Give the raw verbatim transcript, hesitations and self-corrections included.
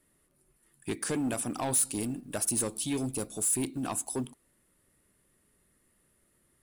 Wir können davon ausgehen, dass die Sortierung der Propheten aufgrund